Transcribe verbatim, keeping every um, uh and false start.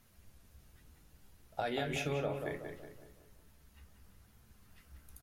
I am sure of it.